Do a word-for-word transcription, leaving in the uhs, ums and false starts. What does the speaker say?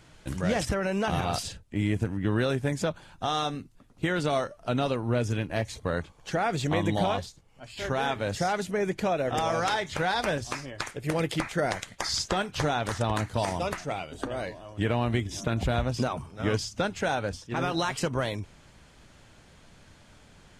Right. Yes, they're in a nut house. Uh, you, th you really think so? Um, here's our another resident expert. Travis, you made the Lost. cut? I sure Travis. Did. Travis made the cut, everybody. All right, Travis. I'm here. If you want to keep track. Stunt Travis, I want to call him. Stunt Travis, right. You don't want to be Stunt Travis? No. no. You're Stunt Travis. You How about Laxa Brain?